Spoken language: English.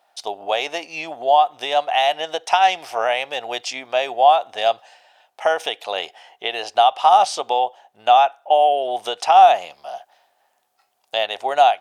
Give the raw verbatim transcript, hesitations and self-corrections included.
the way that you want them and in the time frame in which you may want them perfectly. It is not possible, not all the time. And if we're not